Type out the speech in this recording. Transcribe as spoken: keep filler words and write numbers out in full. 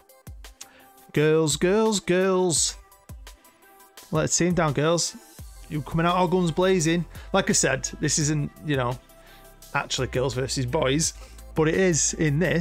Girls, girls, girls. Let's sit down, girls. You're coming out all guns blazing. Like I said, this isn't, you know, actually girls versus boys, but it is in this.